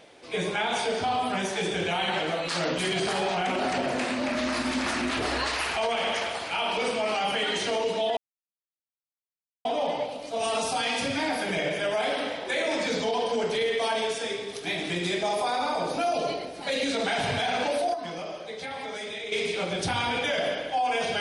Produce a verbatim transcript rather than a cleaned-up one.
His mass circumference is the diameter of the biggest hole on Earth. All right, now this is one of my favorite shows all over. There's a lot of science and math in there, is that right? They don't just go up to a dead body and say, man, you've been dead about five hours. No, they use a mathematical formula to calculate the age of the time of death.